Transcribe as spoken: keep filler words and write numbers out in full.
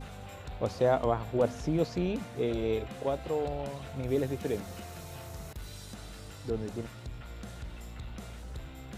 O sea, vas a jugar sí o sí eh, cuatro niveles diferentes. Donde tienes...